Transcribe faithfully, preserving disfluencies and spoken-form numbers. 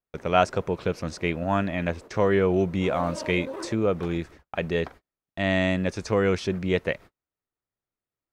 But the last couple of clips on Skate one, and the tutorial will be on Skate two, I believe I did. And the tutorial should be at the